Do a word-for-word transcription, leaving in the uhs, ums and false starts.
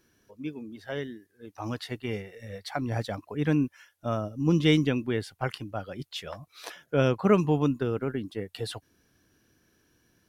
미국 미사일 방어 체계에 참여하지 않고 이런 어, 문재인 정부에서 밝힌 바가 있죠. 어, 그런 부분들을 이제 계속